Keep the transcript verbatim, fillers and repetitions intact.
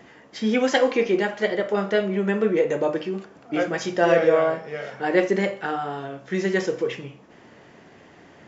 he, he was like okay okay then after that at that point of time you remember we had the barbecue with uh, Machita yeah, they all yeah, yeah. Uh, then after that uh, Friza just approached me